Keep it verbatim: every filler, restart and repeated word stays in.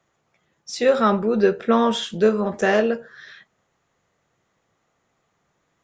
Sur un bout de planche devant elle,